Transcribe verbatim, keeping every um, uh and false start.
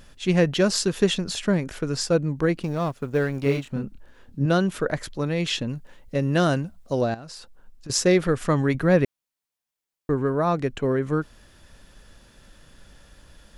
She had just sufficient strength for the sudden breaking off of their engagement, none for explanation, and none, alas, to save her from regretting her derogatory virtue.